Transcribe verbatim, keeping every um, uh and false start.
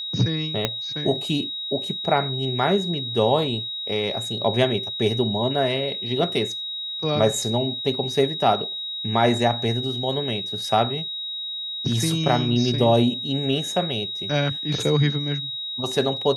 Sim, né? O sim. que, o que para mim mais me dói é, assim, obviamente, a perda humana é gigantesca, mas Claro. isso não tem como ser evitado. Mas é a perda dos monumentos, sabe? Isso para Sim, mim me sim. dói imensamente. É, isso é horrível mesmo. Você não